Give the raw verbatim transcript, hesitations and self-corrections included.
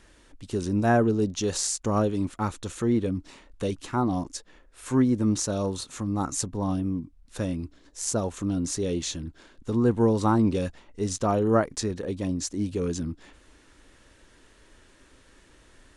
because in their religious striving after freedom, they cannot free themselves from that sublime thing, self-renunciation. The liberals' anger is directed against egoism.